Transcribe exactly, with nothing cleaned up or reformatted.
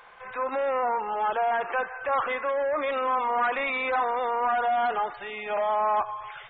ولا تتخذوا منهم وليا ولا نصيرا